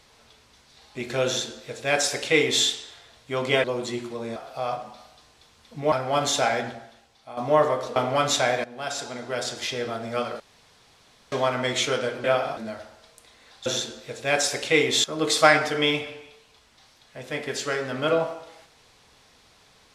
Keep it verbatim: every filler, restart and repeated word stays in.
Because if that's the case, you'll get loads equally uh, more on one side, uh, more of a on one side and less of an aggressive shave on the other. You want to make sure that uh, in there. Because if that's the case, it looks fine to me. I think it's right in the middle.